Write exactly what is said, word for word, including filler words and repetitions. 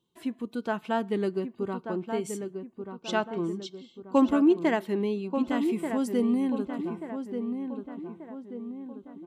fi putut afla de legătura contesei. Și atunci, compromiterea femeii iubite ar fi fost de neînlăturit.